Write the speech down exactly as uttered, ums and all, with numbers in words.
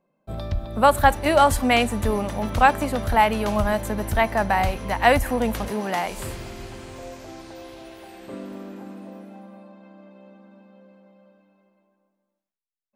Wat gaat u als gemeente doen om praktisch opgeleide jongeren te betrekken bij de uitvoering van uw beleid?